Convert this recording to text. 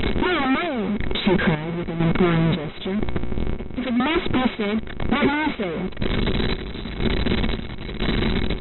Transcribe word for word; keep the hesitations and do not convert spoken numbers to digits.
"No, no," she cried with an imploring gesture. "If it must be said, let me say it."